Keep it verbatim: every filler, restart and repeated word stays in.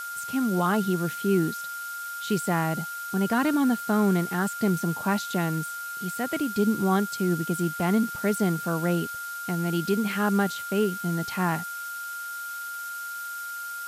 asked him why he refused. She said, when I got him on the phone and asked him some questions, he said that he didn't want to because he'd been in prison for rape and that he didn't have much faith in the test.